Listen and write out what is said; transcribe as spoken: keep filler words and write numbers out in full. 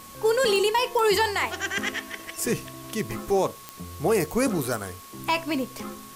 কোনো লিলিমাইক প্ৰয়োজন নাই। সি কি বিপদ, মই একোৱে বুজা নাই। এক মিনিট,